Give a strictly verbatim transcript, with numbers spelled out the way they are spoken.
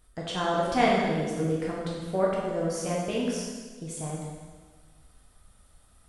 "A child of ten can easily come to the fort with those sand banks," he said.